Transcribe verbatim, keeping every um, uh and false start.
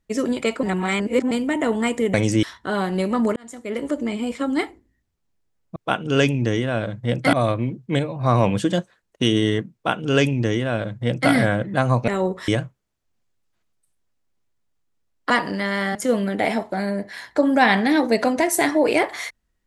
ví dụ những cái câu nào mà anh nên bắt đầu ngay từ đầu Ngành gì? ờ, nếu mà muốn làm trong cái lĩnh vực này hay không á? Bạn Linh đấy là hiện tại ở mình hỏi hỏi một chút nhé. Thì bạn Linh đấy là hiện tại À, là đang học ngành đầu gì á? bạn à, trường đại học à, công đoàn á, học về công tác xã hội á.